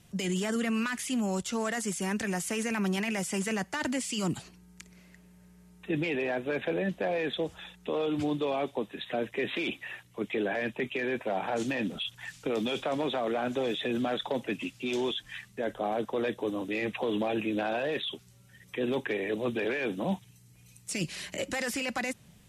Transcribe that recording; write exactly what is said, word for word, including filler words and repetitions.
de día dure máximo ocho horas y sea entre las seis de la mañana y las seis de la tarde, ¿sí o no? Sí, mire, al referente a eso, todo el mundo va a contestar que sí, porque la gente quiere trabajar menos, pero no estamos hablando de ser más competitivos, de acabar con la economía informal ni nada de eso, que es lo que debemos de ver, ¿no? Sí, pero si le parece